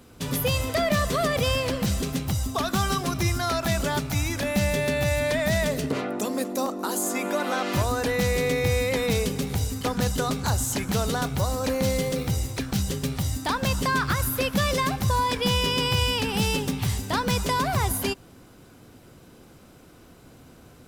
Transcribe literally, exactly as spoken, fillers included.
गला परे तमे तो आसी गला परे तमे तो आसी